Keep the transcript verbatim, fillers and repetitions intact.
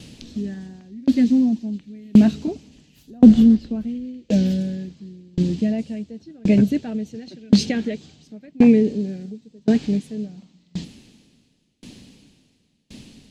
qui a eu l'occasion d'entendre jouer Marco lors d'une soirée euh, de gala caritative organisée par Mécénat Chirurgie Cardiaque. Puisqu'en fait, nous, le groupe Total Cardiaque mécène